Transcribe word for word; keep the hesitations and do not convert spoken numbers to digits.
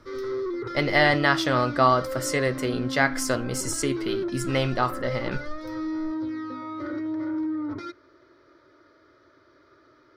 An Air National Guard facility in Jackson, Mississippi is named after him.